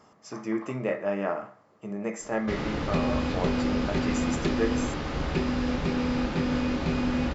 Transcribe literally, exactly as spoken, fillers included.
so do you think that uh ya in the next time maybe uh for J uh J_C students